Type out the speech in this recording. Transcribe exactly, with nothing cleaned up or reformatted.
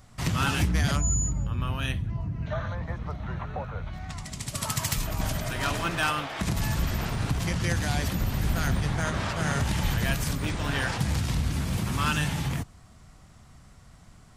Mine down. On my way. Enemy infantry spotted. I got one down. Get there, guys. Disarm, disarm, disarm. I got some people here. I'm on it.